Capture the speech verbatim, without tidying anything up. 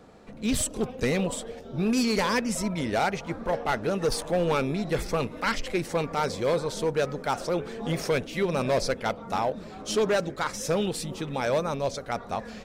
Escutemos milhares e milhares de propagandas com uma mídia fantástica e fantasiosa sobre a educação infantil na nossa capital, sobre a educação no sentido maior na nossa capital.